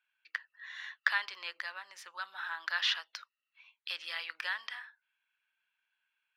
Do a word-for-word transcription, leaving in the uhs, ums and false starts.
kandi neegabanizibwa amahanga ashatu: erya Uganda,